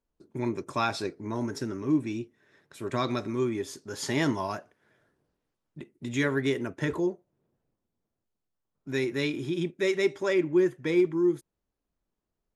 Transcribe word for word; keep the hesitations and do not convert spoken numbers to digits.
one of the classic moments in the movie, because we're talking about the movie The Sandlot. D- did you ever get in a pickle? They they he they they played with Babe Ruth